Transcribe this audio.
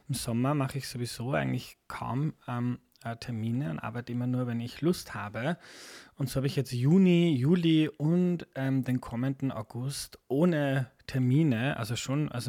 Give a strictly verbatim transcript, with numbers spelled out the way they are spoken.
Im Sommer mache ich sowieso eigentlich kaum ähm, Termine und arbeite immer nur, wenn ich Lust habe. Und so habe ich jetzt Juni, Juli und ähm, den kommenden August ohne Termine, also schon, also